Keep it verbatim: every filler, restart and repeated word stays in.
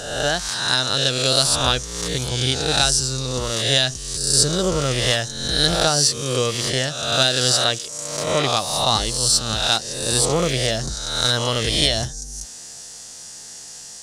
um, and there we go, that's my ping pong heater. Guys, there's another one over here, there's another one over here, and then guys, you can go over here, where there is like, probably about five or something like that. There's one over here, and then one over here.